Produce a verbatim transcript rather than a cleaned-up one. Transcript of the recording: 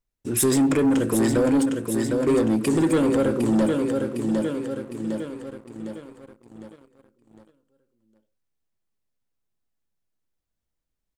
Usted siempre me recomienda buenas, me recomienda buenas. Dígame, ¿qué película me puede recomendar? Me puede recomendar, me puede recomendar, me puede recomendar, me puede recomendar.